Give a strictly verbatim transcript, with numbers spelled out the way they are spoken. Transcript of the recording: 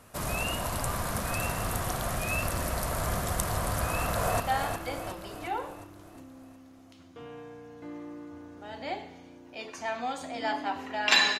El tomillo, ¿vale? Echamos el azafrán